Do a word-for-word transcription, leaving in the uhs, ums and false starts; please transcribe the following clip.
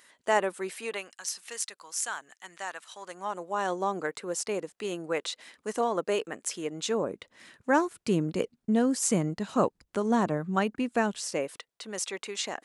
that of refuting a sophistical son, and that of holding on a while longer to a state of being which, with all abatements, he enjoyed, Ralph deemed it no sin to hope the latter might be vouchsafed to Mister Touchet.